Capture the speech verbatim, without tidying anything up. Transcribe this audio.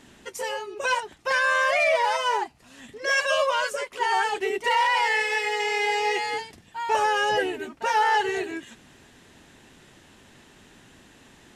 September Bahia, never was a cloudy day. Ba-da-da, ba-da-da.